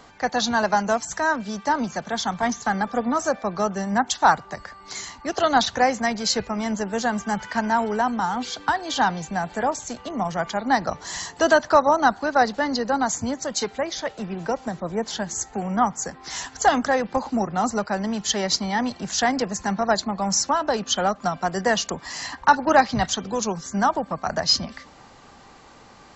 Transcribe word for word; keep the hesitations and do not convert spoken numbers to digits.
Katarzyna Lewandowska, witam i zapraszam Państwa na prognozę pogody na czwartek. Jutro nasz kraj znajdzie się pomiędzy wyżem z nad kanału La Manche, a niżami z nad Rosji i Morza Czarnego. Dodatkowo napływać będzie do nas nieco cieplejsze i wilgotne powietrze z północy. W całym kraju pochmurno, z lokalnymi przejaśnieniami i wszędzie występować mogą słabe i przelotne opady deszczu, a w górach i na przedgórzu znowu popada śnieg.